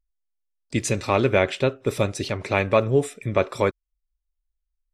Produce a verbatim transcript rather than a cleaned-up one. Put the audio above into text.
Die zentrale Werkstatt befand sich am Kleinbahnhof in Bad Kreuznach